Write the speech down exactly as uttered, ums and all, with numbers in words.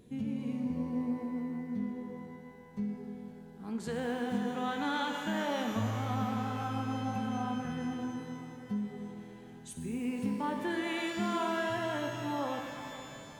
Σπίτι πατρίδα έχω,